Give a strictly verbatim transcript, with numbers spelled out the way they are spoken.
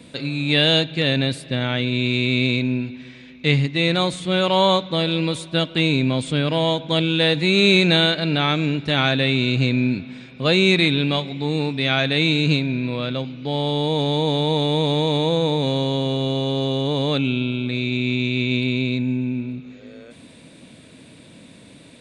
إياك نستعين اهدنا الصراط المستقيم صراط الذين أنعمت عليهم غير المغضوب عليهم ولا الضالين.